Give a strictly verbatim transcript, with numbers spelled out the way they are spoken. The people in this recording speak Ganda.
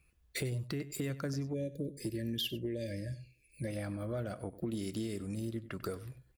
Ente eyakazibwako erya nnusu bulaaya nga y'amabala okuli eryeru n'eriddugavu